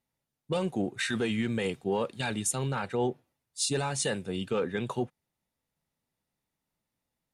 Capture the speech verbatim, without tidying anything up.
湾谷是位于美国亚利桑那州希拉县的一个人口